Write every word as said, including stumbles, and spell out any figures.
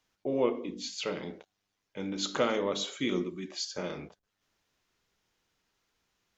all its strength, and the sky was filled with sand.